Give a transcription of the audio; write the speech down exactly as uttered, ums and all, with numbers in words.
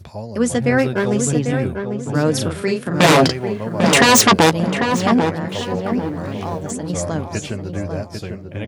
Paul, it was a very early season. Roads were free from mud. The trees were budding. All the sunny slopes.